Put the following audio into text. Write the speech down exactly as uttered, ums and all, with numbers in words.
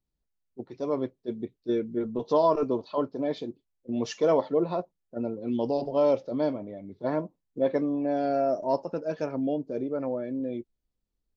وكتابه بت بت بتعرض وبتحاول تناقش المشكله وحلولها، كان الموضوع اتغير تماما يعني، فاهم؟ لكن آه، اعتقد اخر همهم تقريبا هو ان